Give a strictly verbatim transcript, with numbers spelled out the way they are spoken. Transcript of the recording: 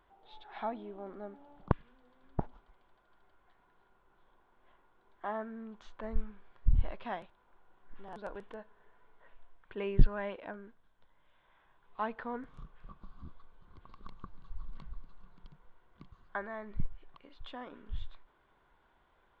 just how you want them. And then hit OK. Now that with the please wait um icon, and then it's changed.